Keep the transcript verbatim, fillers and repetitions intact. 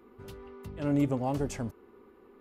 And on an even longer term,